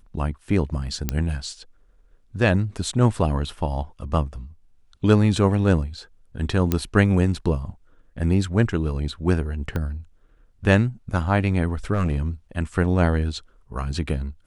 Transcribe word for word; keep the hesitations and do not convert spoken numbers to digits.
like field mice in their nests. Then the snowflowers fall above them, lilies over lilies, until the spring winds blow, and these winter lilies wither in turn. Then the hiding erythronium and fritillarias rise again,